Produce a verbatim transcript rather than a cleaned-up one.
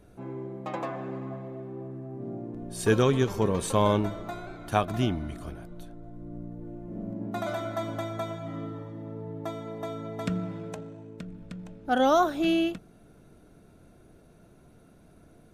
صدای خراسان تقدیم می کند. راهی